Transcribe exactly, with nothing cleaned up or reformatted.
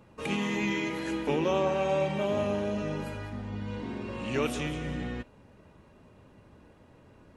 Joci